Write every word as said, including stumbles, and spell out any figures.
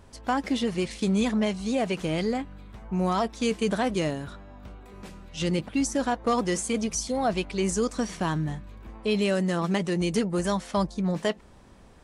Pas que je vais finir ma vie avec elle, moi qui étais dragueur. Je n'ai plus ce rapport de séduction avec les autres femmes. Éléonore m'a donné de beaux enfants qui m'ont appris